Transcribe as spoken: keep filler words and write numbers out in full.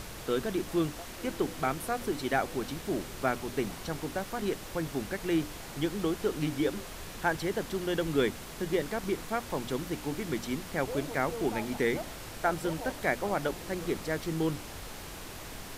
tới các địa phương tiếp tục bám sát sự chỉ đạo của chính phủ và của tỉnh trong công tác phát hiện, khoanh vùng cách ly những đối tượng nghi nhiễm, hạn chế tập trung nơi đông người, thực hiện các biện pháp phòng chống dịch Covid mười chín theo khuyến cáo của ngành y tế, tạm dừng tất cả các hoạt động thanh kiểm tra chuyên môn,